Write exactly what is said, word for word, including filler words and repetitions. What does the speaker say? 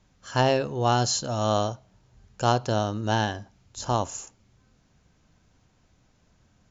He was a good man, tough.